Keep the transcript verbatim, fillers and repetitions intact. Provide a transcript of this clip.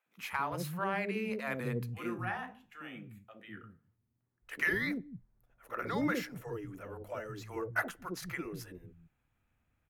chalice variety, and it... Would a rat drink a beer? Tiki, I've got a new mission for you that requires your expert skills in